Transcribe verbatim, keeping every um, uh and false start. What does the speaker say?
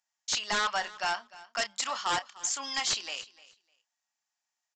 ಶಿಲಾವರ್ಗ, ಕಜ್ರುಹಾತ್, ಸುಣ್ಣಶಿಲೆ.